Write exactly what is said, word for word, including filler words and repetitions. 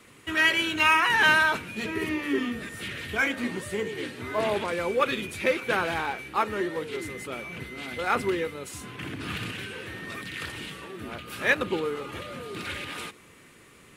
Ready now. thirty-three percent hit. Oh my god, what did he take that at? I'm gonna look at this in a sec. But as we end this. Right. And the balloon.